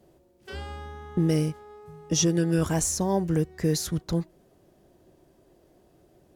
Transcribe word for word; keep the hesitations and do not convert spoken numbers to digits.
mais je ne me rassemble que sous ton